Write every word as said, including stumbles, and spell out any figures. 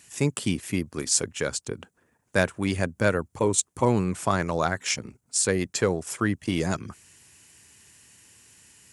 think he feebly suggested that we had better postpone final action, say till three p m